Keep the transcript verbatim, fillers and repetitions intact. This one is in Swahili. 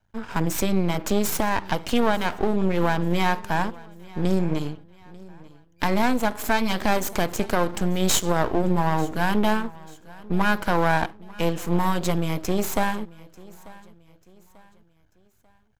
hamsini na tisa akiwa na umri wa miaka minne. Alianza kufanya kazi katika utumishi wa umma wa Uganda mwaka wa elfu moja mia tisa